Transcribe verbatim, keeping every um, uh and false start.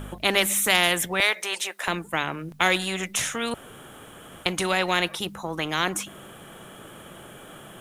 And it says, where did you come from? Are you true? And do I want to keep holding on to you?